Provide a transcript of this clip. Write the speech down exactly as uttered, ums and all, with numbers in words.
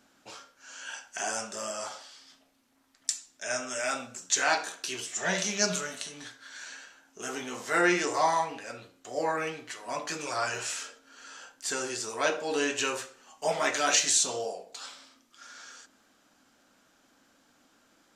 And, uh, and, and Jack keeps drinking and drinking, living a very long and boring, drunken life, till he's at the ripe old age of, oh my gosh, he's so old.